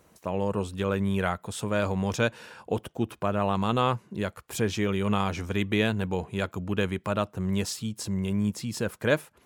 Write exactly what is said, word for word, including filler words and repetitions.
stalo rozdělení Rákosového moře, odkud padala mana, jak přežil Jonáš v rybě nebo jak bude vypadat měsíc měnící se v krev,